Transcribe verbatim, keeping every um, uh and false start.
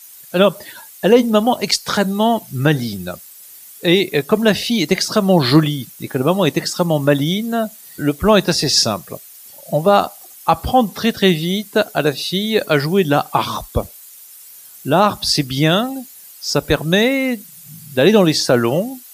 Alors, elle a une maman extrêmement maligne. Et comme la fille est extrêmement jolie et que la maman est extrêmement maligne, le plan est assez simple. On va apprendre très très vite à la fille à jouer de la harpe. La harpe, c'est bien, ça permet d'aller dans les salons